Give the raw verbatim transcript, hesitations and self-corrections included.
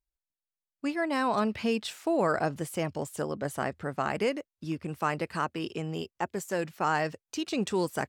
We are now on page four of the sample syllabus I've provided. You can find a copy in the Episode five Teaching Tools section